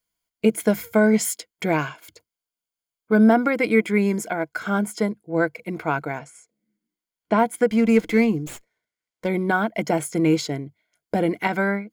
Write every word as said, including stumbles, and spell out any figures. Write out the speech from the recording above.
It's the first draft. Remember that your dreams are a constant work in progress. That's the beauty of dreams. They're not a destination, but an ever